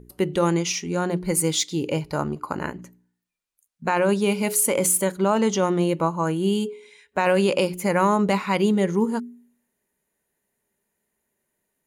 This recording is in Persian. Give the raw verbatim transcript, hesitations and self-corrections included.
به دانشجویان پزشکی اهدا می‌کنند. برای حفظ استقلال جامعه بهایی، برای احترام به حریم روح